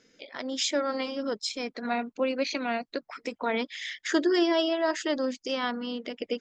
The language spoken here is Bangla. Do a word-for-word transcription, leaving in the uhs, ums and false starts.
আহ, নিঃসরণে হচ্ছে তোমার পরিবেশে মারাত্মক ক্ষতি করে। শুধু এআই এর আসলে দোষ দিয়ে আমি এটাকে